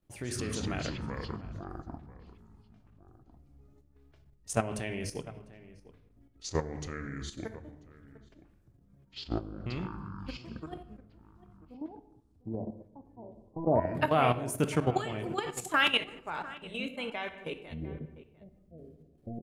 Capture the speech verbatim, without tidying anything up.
Three states of matter. Simultaneously. Simultaneously. Hmm? Okay. Wow, it's the triple what, point. What science class do you think I've taken?